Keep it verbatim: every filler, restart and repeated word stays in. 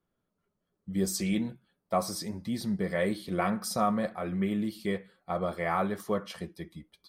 Wir sehen, dass es in diesem Bereich langsame, allmähliche, aber reale Fortschritte gibt.